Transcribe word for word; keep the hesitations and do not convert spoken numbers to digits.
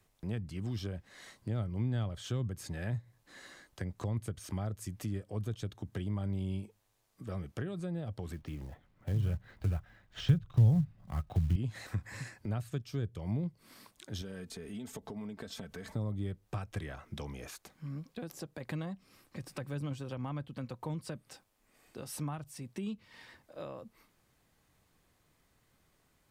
Nie divu, že nielen u mňa, ale všeobecne ten koncept Smart City je od začiatku príjmaný veľmi prirodzene a pozitívne. Hej, že teda všetko akoby nasvedčuje tomu, že tie infokomunikačné technológie patria do miest. Hmm, to je pekné, keď to tak vezmem, že teda máme tu tento koncept Smart City.